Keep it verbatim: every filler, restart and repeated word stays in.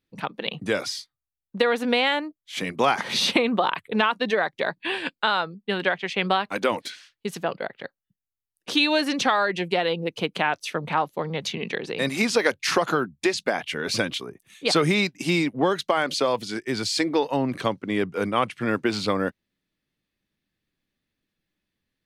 company. Yes. There was a man. Shane Black. Shane Black, not the director. Um, you know the director, Shane Black? I don't. He's a film director. He was in charge of getting the Kit Kats from California to New Jersey. And he's like a trucker dispatcher, essentially. Yeah. So he he works by himself, is a, is a single-owned company, an entrepreneur, business owner.